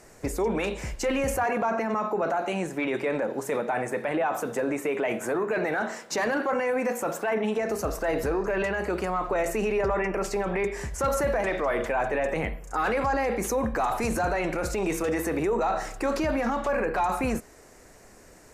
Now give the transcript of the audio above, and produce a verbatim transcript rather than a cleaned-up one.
Episode में। चलिए सारी बातें हम आपको बताते हैं इस वीडियो के अंदर। उसे बताने से पहले आप सब जल्दी से एक लाइक जरूर कर देना। चैनल पर नए अभी तक सब्सक्राइब नहीं किया तो सब्सक्राइब जरूर कर लेना, क्योंकि हम आपको ऐसी ही रियल और इंटरेस्टिंग अपडेट सबसे पहले प्रोवाइड कराते रहते हैं। आने वाला एपिसोड काफी ज्यादा इंटरेस्टिंग इस वजह से भी होगा क्योंकि अब यहाँ पर काफी